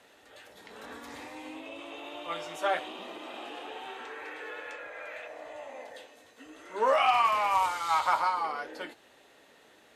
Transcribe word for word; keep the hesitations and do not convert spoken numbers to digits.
Oh, he's inside. Rah! I took